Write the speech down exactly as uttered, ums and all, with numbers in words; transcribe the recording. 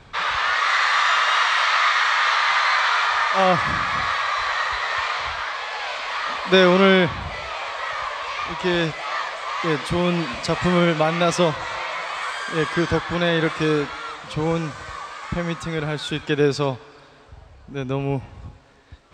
아, 네, 오늘 이렇게 예, 좋은 작품을 만나서 예, 그 덕분에 이렇게 좋은 팬미팅을 할 수 있게 돼서 네, 너무